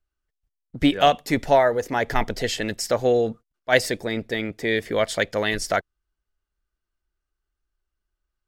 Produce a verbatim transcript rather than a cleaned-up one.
be yeah. up to par with my competition. It's the whole bicycling thing too. If you watch like the Landstock,